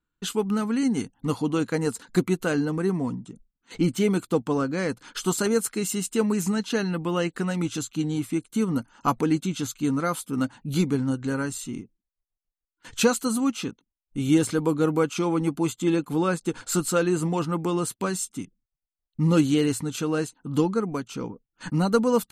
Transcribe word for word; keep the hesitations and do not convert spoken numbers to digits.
в обновлении, на худой конец капитальном ремонте, и теми, кто полагает, что советская система изначально была экономически неэффективна, а политически и нравственно гибельна для России. Часто звучит: если бы Горбачева не пустили к власти, социализм можно было спасти. Но ересь началась до Горбачева. Надо было в